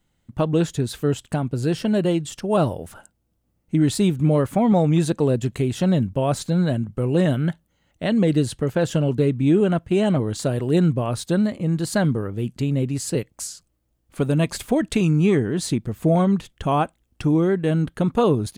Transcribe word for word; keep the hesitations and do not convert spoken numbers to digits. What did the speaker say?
published his first composition at age twelve. He received more formal musical education in Boston and Berlin, and made his professional debut in a piano recital in Boston in December of eighteen eighty-six. For the next fourteen years, he performed, taught, toured, and composed